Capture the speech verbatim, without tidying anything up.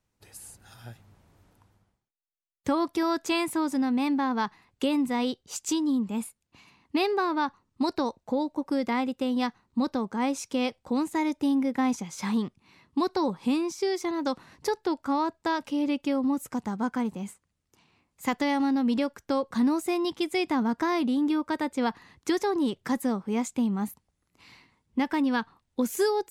です、はい、東京チェーンソーズのメンバーは現在しちにんです。メンバーは元広告代理店や元外資系コンサルティング会社社員、元編集者などちょっと変わった経歴を持つ方ばかりです。里山の魅力と可能性に気づいた若い林業家たちは徐々に数を増やしています。中にはお酢を